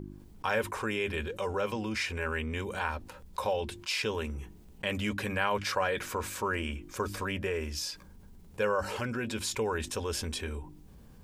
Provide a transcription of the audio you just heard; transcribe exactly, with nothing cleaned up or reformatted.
I have created a revolutionary new app called Chilling, and you can now try it for free for three days. There are hundreds of stories to listen to.